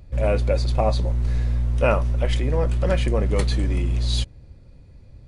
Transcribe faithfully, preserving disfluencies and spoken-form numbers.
as best as possible. Now, actually, you know what? I'm actually going to go to the